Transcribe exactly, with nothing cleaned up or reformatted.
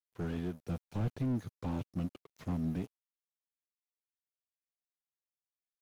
separated the fighting compartment from the